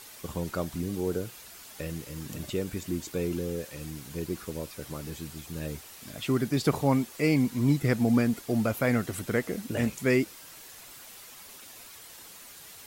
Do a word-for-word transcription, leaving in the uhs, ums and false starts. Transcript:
we gewoon kampioen worden. En, en, en Champions League spelen en weet ik veel wat, zeg maar. Dus het is nee. Ja, Sjoerd, het is toch gewoon één, niet het moment om bij Feyenoord te vertrekken. Nee. En twee...